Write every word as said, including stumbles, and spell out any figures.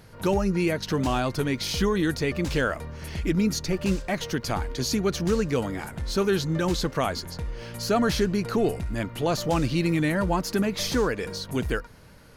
Going the extra mile to make sure you're taken care of. It means taking extra time to see what's really going on, so there's no surprises. Summer should be cool, and Plus One Heating and Air wants to make sure it is with their